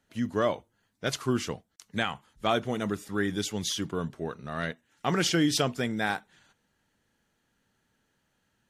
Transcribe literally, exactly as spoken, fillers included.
you grow. That's crucial. Now, value point number three, this one's super important, all right? I'm going to show you something that